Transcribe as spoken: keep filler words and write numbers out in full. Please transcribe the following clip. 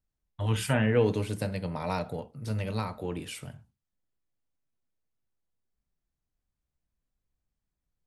然后涮肉都是在那个麻辣锅，在那个辣锅里涮。